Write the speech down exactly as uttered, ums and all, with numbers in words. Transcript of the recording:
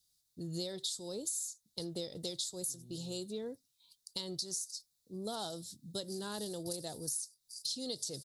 their choice and their, their choice of behavior, and just love, but not in a way that was punitive